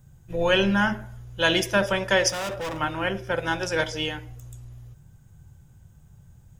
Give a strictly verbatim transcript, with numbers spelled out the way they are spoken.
Buelna, la lista fue encabezada por Manuel Fernández García.